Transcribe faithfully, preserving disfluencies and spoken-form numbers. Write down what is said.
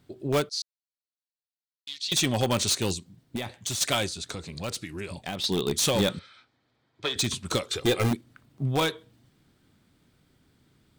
what's you're teaching them a whole bunch of skills, yeah, disguised as cooking. Let's be real. Absolutely. So, yep. But you teach them to cook too. Yep. I mean, what